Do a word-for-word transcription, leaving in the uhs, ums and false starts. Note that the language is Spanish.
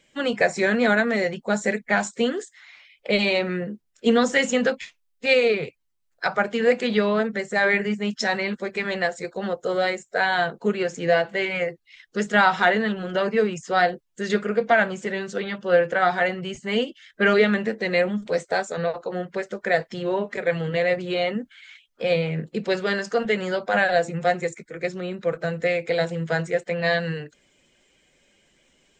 comunicación y ahora me dedico a hacer castings. em, y no sé, siento que a partir de que yo empecé a ver Disney Channel fue que me nació como toda esta curiosidad de pues trabajar en el mundo audiovisual. Entonces yo creo que para mí sería un sueño poder trabajar en Disney, pero obviamente tener un puestazo, ¿no? Como un puesto creativo que remunere bien. Eh, y pues bueno, es contenido para las infancias, que creo que es muy importante que las infancias tengan